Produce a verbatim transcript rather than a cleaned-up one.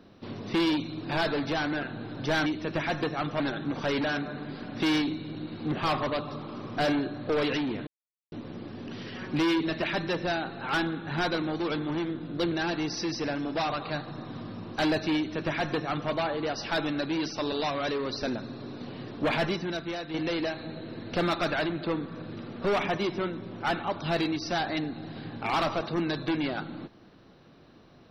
في هذا الجامع جامع تتحدث عن صنع نخيلان في محافظة القويعية، لنتحدث عن هذا الموضوع المهم ضمن هذه السلسلة المباركة التي تتحدث عن فضائل أصحاب النبي صلى الله عليه وسلم. وحديثنا في هذه الليلة كما قد علمتم هو حديث عن أطهر نساء عرفتهن الدنيا